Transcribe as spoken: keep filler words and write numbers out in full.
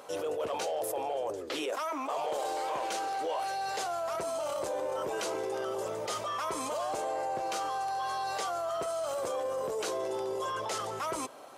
Even when I'm off, I'm on. Yeah, I'm, I'm on. Uh, what? I'm on. I'm on. I'm